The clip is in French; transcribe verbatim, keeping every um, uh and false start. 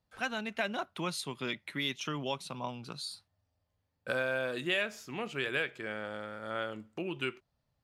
Prêt à donner ta note, toi, sur uh, Creature Walks Among Us? Euh, yes, moi, je vais y aller avec euh, un beau deux.